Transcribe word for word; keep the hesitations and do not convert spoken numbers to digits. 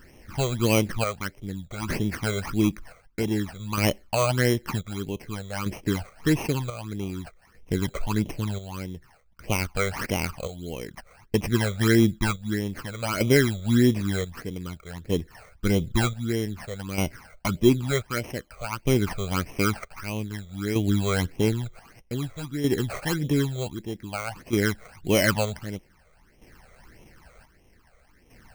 Told you on twelve recommendations for this week. It is my honor to be able to announce the official nominees for the twenty twenty-one Clapper Staff Awards. It's been a very big year in cinema, a very weird year in cinema, granted, but a big year in cinema, a big year for us at Clapper. This was our first calendar year we were a thing, and we figured instead of doing what we did last year, where everyone kind of